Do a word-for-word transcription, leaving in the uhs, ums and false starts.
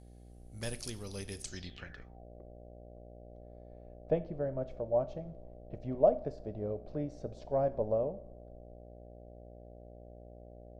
medically related three D printing. Thank you very much for watching. If you like this video, please subscribe below.